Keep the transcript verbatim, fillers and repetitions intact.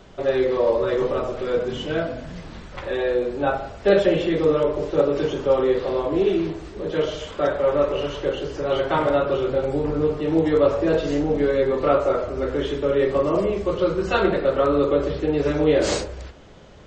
Na jego, na jego prace teoretyczne, na tę część jego dorobku, która dotyczy teorii ekonomii, chociaż tak, prawda, troszeczkę wszyscy narzekamy na to, że ten główny nurt nie mówi o Bastiacie, nie mówi o jego pracach w zakresie teorii ekonomii, podczas gdy sami tak naprawdę do końca się tym nie zajmujemy.